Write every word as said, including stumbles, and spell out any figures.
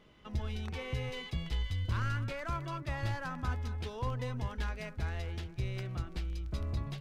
Moinge angero mongerera matuko de monage kainge mami